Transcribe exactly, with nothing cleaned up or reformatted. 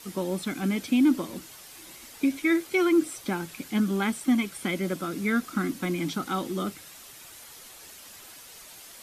goals are unattainable. If you're feeling stuck and less than excited about your current financial outlook,